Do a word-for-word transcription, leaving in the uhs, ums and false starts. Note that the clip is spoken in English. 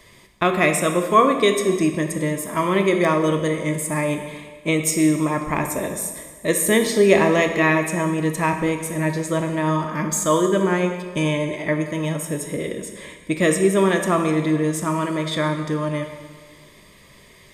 Okay, so before we get too deep into this, I want to give y'all a little bit of insight into my process. Essentially, I let God tell me the topics and I just let him know I'm solely the mic and everything else is his. Because he's the one that told me to do this, so I want to make sure I'm doing it